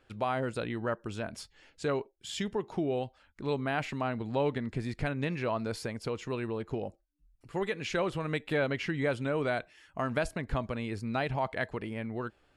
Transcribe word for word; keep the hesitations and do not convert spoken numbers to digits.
buyers that he represents. So super cool, a little mastermind with Logan because he's kind of ninja on this thing. So it's really, really cool. Before we get into the show, I just want to make uh, make sure you guys know that our investment company is Nighthawk Equity, and we're